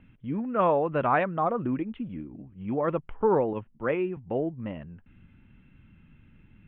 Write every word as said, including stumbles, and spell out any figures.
You know that I am not alluding to you. You are the pearl of brave, bold men.